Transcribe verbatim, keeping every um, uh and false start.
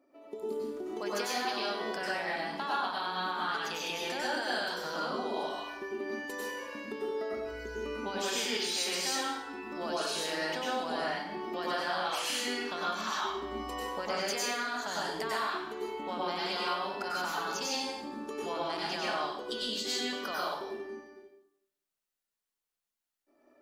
我将有五个人，爸爸妈妈、姐姐、哥哥和我。我是学生，我学中文，我的老师很好，我的家很大，我们有五个房间，我们有一只狗。